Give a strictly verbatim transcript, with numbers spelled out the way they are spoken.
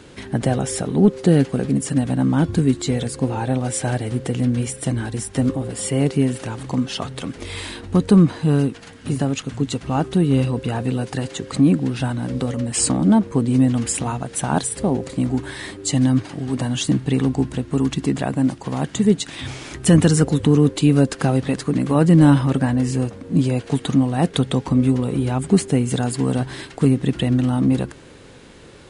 Adela Salut, koleginica Nevena Matović, je razgovarala sa rediteljem i scenaristem ove serije Zdravkom Šotrom. Potom izdavačka kuća Plato je objavila treću knjigu Žana Dormesona pod imenom Slava carstva. Ovu knjigu će nam u današnjem prilogu preporučiti Dragana Kovačević. Centar za kulturu Tivat, kao i prethodnih godina, organizuje kulturno leto tokom jula i avgusta iz razgovora koji je pripremila Mira